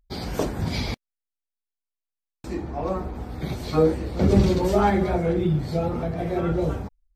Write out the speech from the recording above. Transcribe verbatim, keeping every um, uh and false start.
好了。I gotta go to the line, got to leave, son. I, I gotta go.